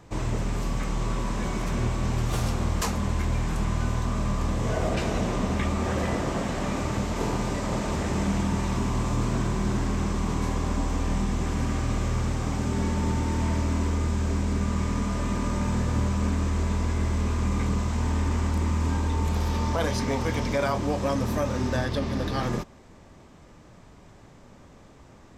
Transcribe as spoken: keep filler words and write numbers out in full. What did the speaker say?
Might actually been quicker to get out, walk around the front and uh, jump in the car.